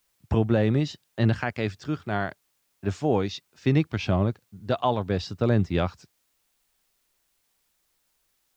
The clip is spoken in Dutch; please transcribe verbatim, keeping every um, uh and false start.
probleem is, en dan ga ik even terug naar The Voice, vind ik persoonlijk de allerbeste talentenjacht